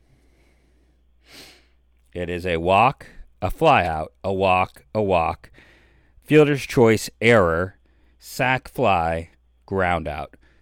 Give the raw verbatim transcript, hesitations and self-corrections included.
It is a walk, a flyout, a walk, a walk, fielder's choice error, sack fly, ground out.